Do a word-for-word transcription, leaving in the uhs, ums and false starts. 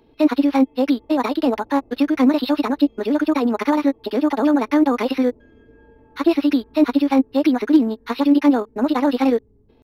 せんはちじゅうさん、ジェーピー、A は大気圏を突破、宇宙空間まで飛翔した後、無重力状態にもかかわらず、地球上と同様の落下運動を開始する。はちエスシーピー、せんはちじゅうさん、ジェーピー のスクリーンに、発射準備完了、の文字が表示される。